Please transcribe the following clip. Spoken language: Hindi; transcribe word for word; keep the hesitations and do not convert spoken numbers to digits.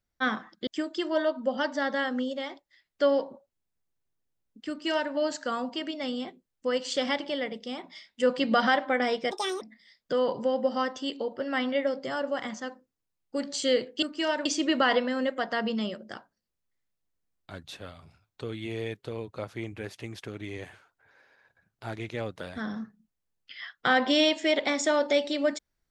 हाँ, क्योंकि वो लोग बहुत ज़्यादा अमीर हैं, तो क्योंकि और वो उस गांव के भी नहीं है, वो एक शहर के लड़के हैं जो कि बाहर पढ़ाई करते हैं। तो वो बहुत ही ओपन माइंडेड होते हैं और वो ऐसा कुछ क्योंकि और किसी भी बारे में उन्हें पता भी नहीं होता। अच्छा, तो ये तो काफ़ी इंटरेस्टिंग स्टोरी है। आगे क्या होता है? हाँ, आगे फिर ऐसा होता है कि वो